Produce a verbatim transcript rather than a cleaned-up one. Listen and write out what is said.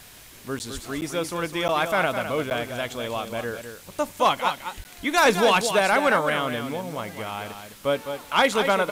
versus Frieza sort of deal. I found out that Bojack is actually a lot better. What the fuck? I, you guys watched that. I went around him. Oh my god. But I actually found out